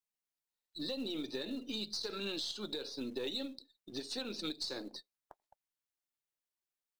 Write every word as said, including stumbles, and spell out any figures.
llan yimdanen i yettamnen s tudert n dayem deffir n tmettant.